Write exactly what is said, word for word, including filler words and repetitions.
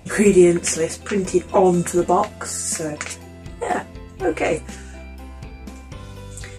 ingredients list printed onto the box, so yeah, okay.